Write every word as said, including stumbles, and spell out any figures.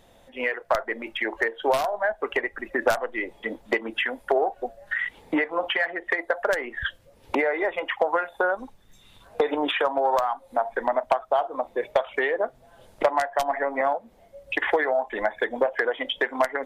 dinheiro para demitir o pessoal, né, porque ele precisava de, de demitir um pouco e ele não tinha receita para isso. E aí a gente conversando, ele me chamou lá na semana passada, na sexta-feira, para marcar uma reunião, que foi ontem, na segunda-feira a gente teve uma reunião